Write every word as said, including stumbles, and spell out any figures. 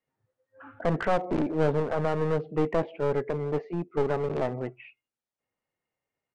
Entropy was an anonymous data store written in the C programming language.